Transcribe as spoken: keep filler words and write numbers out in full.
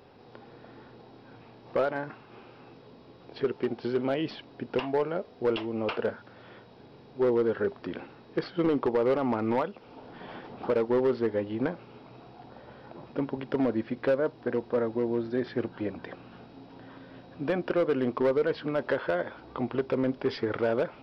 para serpientes de maíz, pitón bola o alguna otra huevo de reptil. Esta es una incubadora manual para huevos de gallina, está un poquito modificada, pero para huevos de serpiente. Dentro de la incubadora es una caja completamente cerrada,